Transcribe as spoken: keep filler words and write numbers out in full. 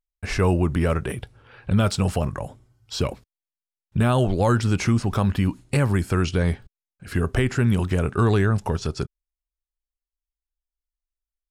a show would be out of date. And that's no fun at all. So, now Largely the Truth will come to you every Thursday. If you're a patron, you'll get it earlier. Of course, that's at